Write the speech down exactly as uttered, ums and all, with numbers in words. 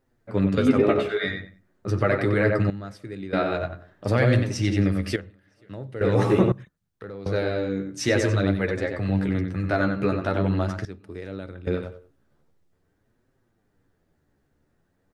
con toda esta parte de, o sea, para que hubiera como más fidelidad a, o sea, obviamente sigue siendo ficción, ¿no? Pero, pero, o sea, sí hace una diferencia, como que lo intentaran plantar lo más que se pudiera a la realidad.